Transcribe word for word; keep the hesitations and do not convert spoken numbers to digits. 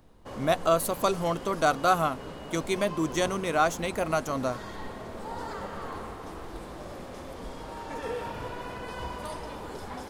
ਮੈਂ ਅਸਫ਼ਲ ਹੋਣ ਤੋਂ ਡਰਦਾ ਹਾਂ ਕਿਉਂਕਿ ਮੈਂ ਦੂਜਿਆਂ ਨੂੰ ਨਿਰਾਸ਼ ਨਹੀਂ ਕਰਨਾ ਚਾਹੁੰਦਾ।